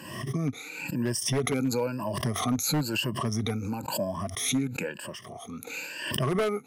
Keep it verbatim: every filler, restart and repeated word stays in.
investiert werden sollen. Auch der französische Präsident Macron hat viel Geld versprochen. Darüber